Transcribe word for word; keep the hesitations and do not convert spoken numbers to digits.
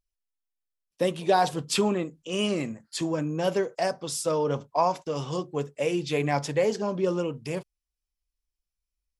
Thank you guys for tuning in to another episode of Off the Hook with A J. Now, today's going to be a little different.